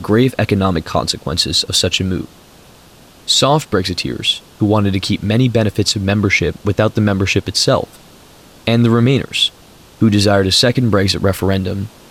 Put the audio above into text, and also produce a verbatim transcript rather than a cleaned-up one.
grave economic consequences of such a move. Soft Brexiteers, who wanted to keep many benefits of membership without the membership itself, and the Remainers, who desired a second Brexit referendum